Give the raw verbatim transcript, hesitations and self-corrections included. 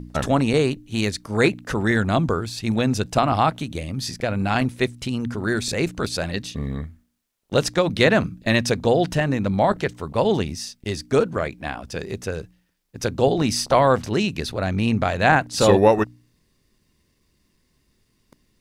twenty-eight. He has great career numbers. He wins a ton of hockey games. He's got a nine fifteen career save percentage. Mm-hmm. Let's go get him. And it's a goaltending. The market for goalies is good right now. It's a it's a it's a goalie starved league is what I mean by that. So, so what would